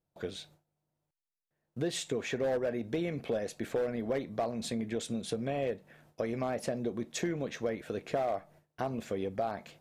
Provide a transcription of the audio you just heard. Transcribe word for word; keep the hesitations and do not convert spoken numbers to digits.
This stuff should already be in place before any weight balancing adjustments are made, or you might end up with too much weight for the car and for your back.